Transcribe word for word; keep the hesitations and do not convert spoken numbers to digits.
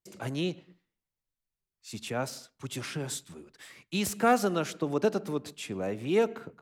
они сейчас путешествуют. И сказано, что вот этот вот человек,